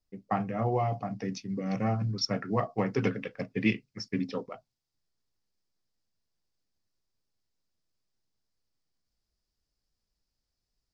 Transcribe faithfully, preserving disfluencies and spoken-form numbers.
Pandawa, Pantai Jimbaran, Nusa Dua, wah itu dekat-dekat, jadi mesti dicoba.